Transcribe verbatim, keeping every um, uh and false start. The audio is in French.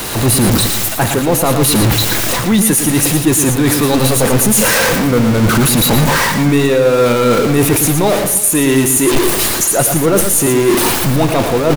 Impossible. Actuellement, c'est impossible. Oui, c'est ce qu'il expliquait, ces deux exposants deux cent cinquante-six, même, même plus, il me semble. Mais, euh, mais effectivement, c'est, c'est, à ce niveau-là, c'est moins qu'improbable.